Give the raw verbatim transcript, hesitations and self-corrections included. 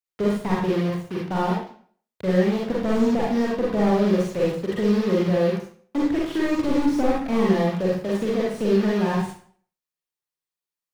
was happiness, he thought, staring at the bone button of the bell in the space between the windows, and picturing to himself Anna just as he had seen her last